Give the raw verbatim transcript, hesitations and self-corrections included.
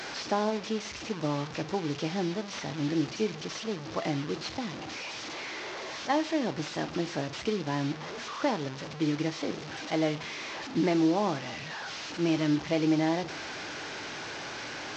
nostalgisk tillbaka på olika händelser under mitt yrkesliv på Elmwood Bank. Därför har jag bestämt mig för att skriva en självbiografi, eller memoarer, med en preliminär